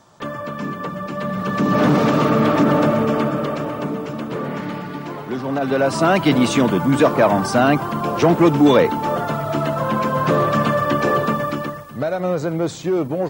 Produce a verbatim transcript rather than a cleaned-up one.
Le journal de la cinq, édition de douze heures quarante-cinq, Jean-Claude Bourret. Madame, mademoiselle, monsieur, bonjour.